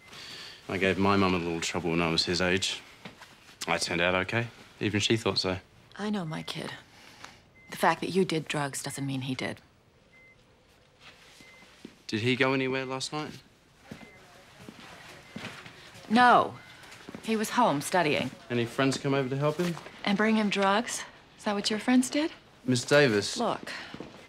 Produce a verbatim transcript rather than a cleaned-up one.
I gave my mum a little trouble when I was his age. I turned out okay. Even she thought so. I know my kid. The fact that you did drugs doesn't mean he did. Did he go anywhere last night? No. He was home studying. Any friends come over to help him? And bring him drugs? Is that what your friends did? Miss Davis. Look,